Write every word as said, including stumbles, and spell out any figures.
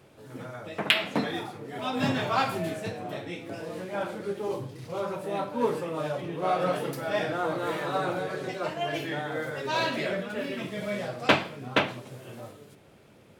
Va bene, Wagner, senti lì. Ragazzi, subito, guarda fuori la corsa, guarda, guarda,